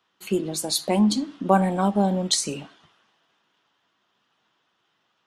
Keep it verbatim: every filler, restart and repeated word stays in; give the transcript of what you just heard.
Fil es despenja, bona nova anuncia.